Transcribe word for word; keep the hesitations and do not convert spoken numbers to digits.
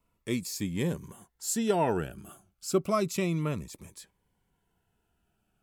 H C M, C R M, Supply Chain Management.